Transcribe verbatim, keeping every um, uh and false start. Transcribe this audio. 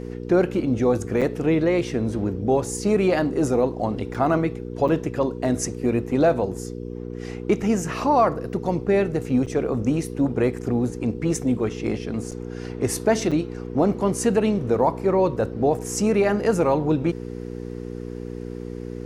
Turkey enjoys great relations with both Syria and Israel on economic, political, and security levels. It is hard to compare the future of these two breakthroughs in peace negotiations, especially when considering the rocky road that both Syria and Israel will be